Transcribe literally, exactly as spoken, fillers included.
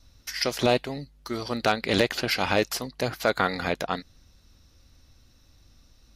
Kraftstoffleitungen gehören dank elektrischer Heizung der Vergangenheit an.